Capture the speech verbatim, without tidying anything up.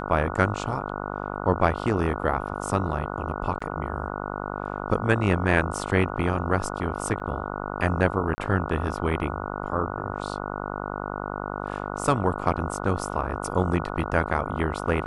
by a gunshot or by heliograph of sunlight on a pocket mirror. But many a man strayed beyond rescue of signal and never returned to his waiting partners. Some were caught in snowslides only to be dug out years later.